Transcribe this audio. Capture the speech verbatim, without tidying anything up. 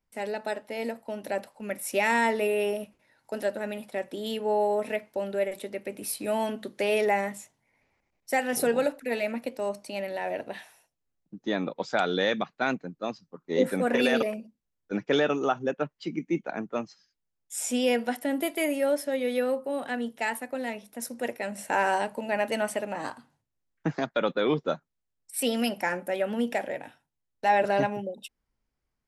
Revisar la parte de los contratos comerciales, contratos administrativos, respondo derechos de petición, tutelas. O sea, resuelvo Oh, los problemas que todos tienen, la verdad. entiendo. O sea, lees bastante entonces, porque Uf, tienes que leer, horrible. tienes que leer las letras chiquititas entonces. Sí, es bastante tedioso. Yo llego co- a mi casa con la vista súper cansada, con ganas de no hacer nada. Pero te gusta. Sí, me encanta. Yo amo mi carrera. La verdad, la amo mucho.